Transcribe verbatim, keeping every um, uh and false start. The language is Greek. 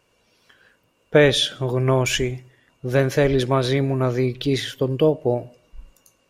Πες, Γνώση, δεν θέλεις μαζί μου να διοικήσεις τον τόπο;